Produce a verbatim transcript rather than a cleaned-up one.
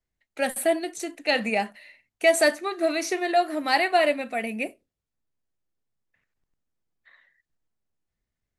प्रसन्नचित्त कर दिया। क्या सचमुच भविष्य में लोग हमारे बारे में पढ़ेंगे?